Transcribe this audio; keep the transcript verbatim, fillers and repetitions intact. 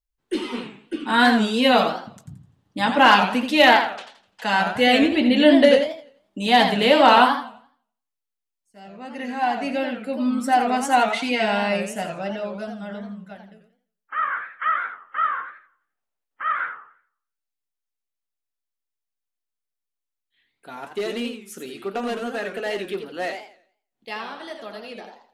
ആ നീയോ? ഞാൻ പ്രാർത്ഥിക്കുക. കാർത്തിയായനി പിന്നിലുണ്ട്, നീ അതിലേ വാ. സർവഗ്രഹാദികൾക്കും സർവസാക്ഷിയായി സർവലോകങ്ങളും കണ്ടു. കാർത്തിയാനി ശ്രീകുട്ടം വരുന്ന തിരക്കിലായിരിക്കും അല്ലേ? രാവിലെ തുടങ്ങിയതാ,